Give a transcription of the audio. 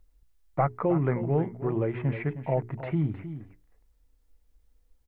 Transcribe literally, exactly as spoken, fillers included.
Buccolingual relationship of the teeth.